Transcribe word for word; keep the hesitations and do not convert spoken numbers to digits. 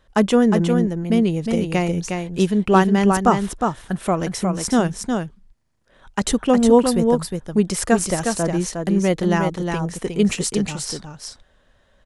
I joined them, I joined in, them in many of many their, games, their games, even Blind even Man's, Blind Buff, Man's Buff and Frolics, and frolics in, the in the Snow. I took long, I took walks, long with walks with them. We discussed, we discussed our, studies our studies and read aloud, and read aloud the things, the things that interested, interested us. us.